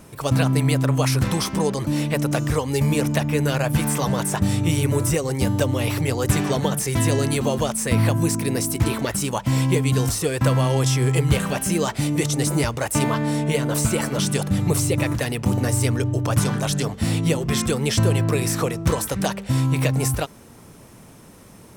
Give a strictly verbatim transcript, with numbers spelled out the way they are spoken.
И квадратный метр ваших душ продан. Этот огромный мир так и норовит сломаться, и ему дела нет до моих мелодикламаций. Дело не в овациях, а в искренности их мотива. Я видел все это воочию, и мне хватило. Вечность необратима, и она всех нас ждет. Мы все когда-нибудь на землю упадем дождем. Я убежден, ничто не происходит просто так. И как ни странно,